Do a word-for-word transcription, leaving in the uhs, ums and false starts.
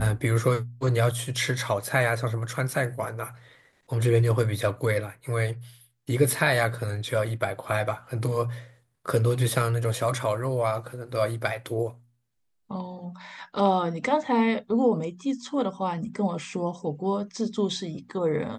嗯，比如说，如果你要去吃炒菜呀，像什么川菜馆呐、我们这边就会比较贵了，因为一个菜呀可能就要一百块吧，很多很多就像那种小炒肉啊，可能都要一百多。哦，呃，你刚才如果我没记错的话，你跟我说火锅自助是一个人